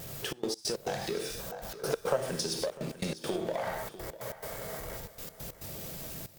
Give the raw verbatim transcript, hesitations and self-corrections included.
tool is still active. The Preferences button in the toolbar.